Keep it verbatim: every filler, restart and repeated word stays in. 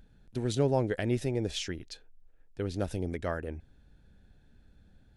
There was no longer anything in the street. There was nothing in the garden.